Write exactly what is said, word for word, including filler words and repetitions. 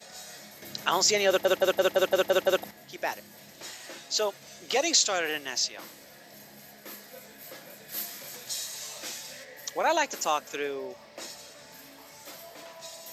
I don't see any other, other, other, other, other, other, other, other. Keep at it. So, getting started in S E O. What I like to talk through